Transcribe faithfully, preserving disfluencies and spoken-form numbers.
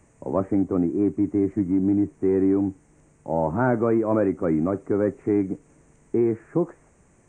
a washingtoni építésügyi minisztérium, a hágai amerikai nagykövetség és sok